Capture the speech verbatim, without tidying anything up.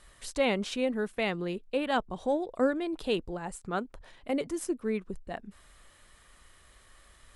Understand she and her family ate up a whole ermine cape last month, and it disagreed with them.